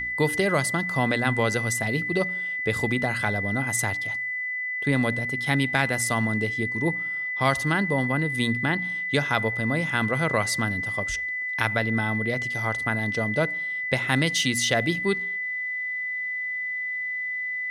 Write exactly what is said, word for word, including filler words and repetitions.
گفته راسمن کاملا واضح و صریح بود و به خوبی در خلبانا اثر کرد. توی مدت کمی بعد از ساماندهی گروه، هارتمن به عنوان وینگمن یا هواپیمای همراه راسمن انتخاب شد. اولین مأموریتی که هارتمن انجام داد به همه چیز شبیه بود